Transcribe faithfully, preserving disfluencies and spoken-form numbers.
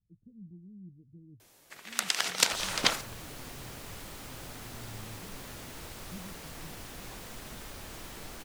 I couldn't believe that there was